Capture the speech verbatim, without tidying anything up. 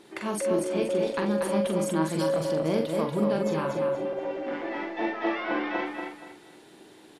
Carsten täglich eine Zeitungsnachricht aus der Welt vor hundert Jahren.